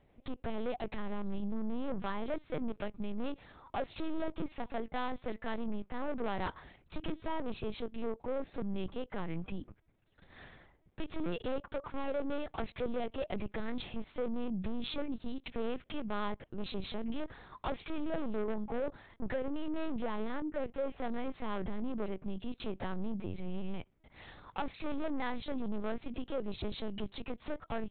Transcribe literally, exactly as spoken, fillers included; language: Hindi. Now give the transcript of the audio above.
कि पहले अठारह महीनों में वायरस से निपटने में ऑस्ट्रेलिया की सफलता सरकारी नेताओं द्वारा चिकित्सा विशेषज्ञों को सुनने के कारण थी। पिछले एक पखवाड़े में ऑस्ट्रेलिया के अधिकांश हिस्से में भीषण हीट वेव के बाद विशेषज्ञ ऑस्ट्रेलियाई लोगों को गर्मी में व्यायाम करते समय सावधानी बरतने की चेतावनी दे रहे हैं। ऑस्ट्रेलियन नेशनल यूनिवर्सिटी के विशेषज्ञ चिकित्सक और